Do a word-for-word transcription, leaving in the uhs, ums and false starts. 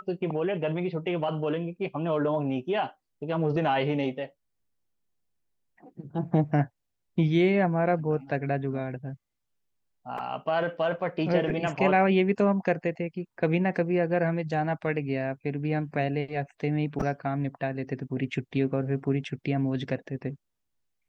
तो कि बोले गर्मी की छुट्टी के बाद बोलेंगे कि हमने ओल्ड होमवर्क नहीं किया क्योंकि हम उस दिन आए ही नहीं थे। ये हमारा बहुत तगड़ा जुगाड़ था। हाँ, पर पर पर टीचर और भी ना इसके बहुत। अलावा ये भी तो हम करते थे कि कभी ना कभी अगर हमें जाना पड़ गया फिर भी हम पहले हफ्ते में ही पूरा काम निपटा लेते थे पूरी छुट्टियों का, और फिर पूरी छुट्टियां मौज करते थे।